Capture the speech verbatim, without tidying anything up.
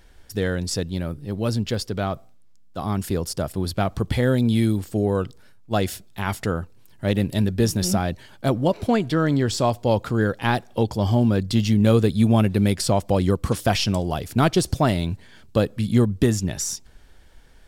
there and said, you know, it wasn't just about the on-field stuff. It was about preparing you for life after, right, and, and the business mm-hmm. side. At what point during your softball career at Oklahoma did you know that you wanted to make softball your professional life? Not just playing, but your business?